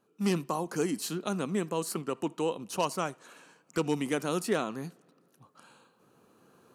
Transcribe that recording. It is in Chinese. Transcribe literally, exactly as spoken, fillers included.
面包可以吃，啊，那面包剩的不多，哇塞，都无物件通吃呢。